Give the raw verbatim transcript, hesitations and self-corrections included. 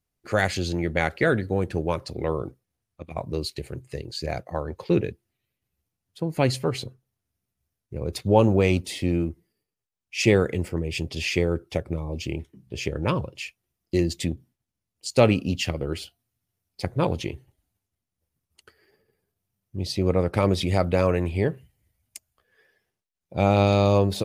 crashes in your backyard, you're going to want to learn about those different things that are included. So vice versa. You know, it's one way to share information, to share technology, to share knowledge, is to study each other's technology. Let me see what other comments you have down in here. Um, so